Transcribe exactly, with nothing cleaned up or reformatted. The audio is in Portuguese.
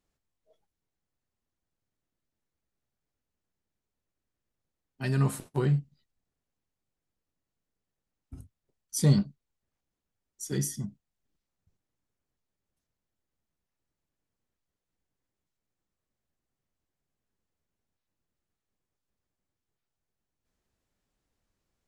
Ainda não foi? Sim, sei sim.